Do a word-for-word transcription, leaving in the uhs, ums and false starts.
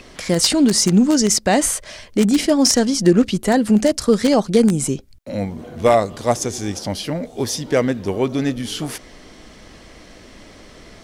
Création de ces nouveaux espaces, les différents services de l'hôpital vont être réorganisés. On va, grâce à ces extensions, aussi permettre de redonner du souffle